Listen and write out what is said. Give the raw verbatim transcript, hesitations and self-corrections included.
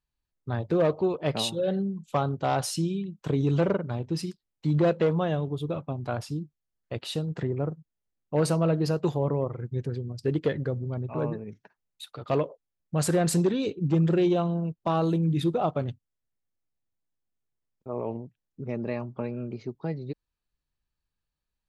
Nah, itu aku Oh, action, fantasi, thriller. Nah, itu sih tiga tema yang aku suka, fantasi, action, thriller. Oh, sama lagi satu horor gitu sih, Mas. Jadi kayak gabungan itu aja oh gitu. suka. Kalau Mas Rian sendiri genre yang paling disuka apa nih? Kalau genre yang paling disuka jujur